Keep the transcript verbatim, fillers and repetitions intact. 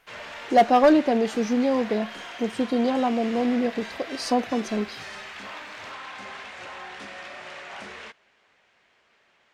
La parole est à Monsieur Julien Aubert, pour soutenir l'amendement numéro cent trente-cinq.